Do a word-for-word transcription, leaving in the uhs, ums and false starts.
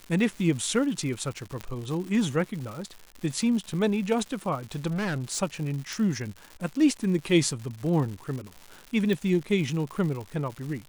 and if the absurdity of such a proposal is recognized, it seems to many justified to demand such an intrusion, at least in the case of the born criminal, even if the occasional criminal cannot be reached.